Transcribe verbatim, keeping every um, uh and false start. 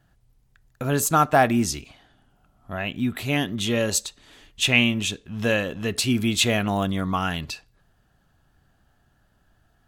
But it's not that easy, right? You can't just change the, the T V channel in your mind.